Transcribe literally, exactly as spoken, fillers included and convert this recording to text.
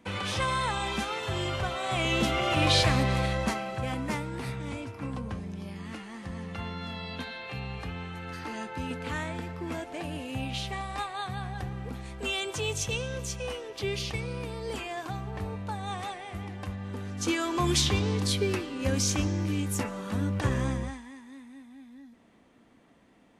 旧梦逝去，有新雨作伴。